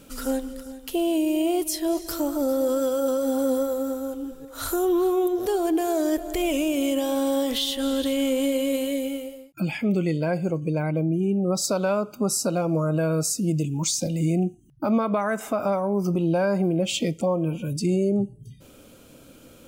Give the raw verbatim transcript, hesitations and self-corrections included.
কিছুক্ষণ কিছুক্ষণ হামদনা তেরা সরে। আলহামদুলিল্লাহি রাব্বিল আলামিন ওয়াসসালাতু ওয়াসসালামু আলা সাইয়্যিদিল মুরসালিন আম্মা বা'দ ফাআউযু বিল্লাহি মিনাশ শাইতানির রাজীম।